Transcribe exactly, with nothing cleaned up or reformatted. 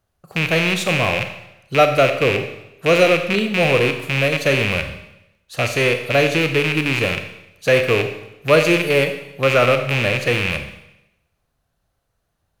खुंथायनि समाव लाद्दाखखौ वजारतनि महरै खुंनाय जायोमोन, सासे रायजो बेंगिरिजों जायखौ वाजिर-ए-वजारत बुंनाय जायोमोन।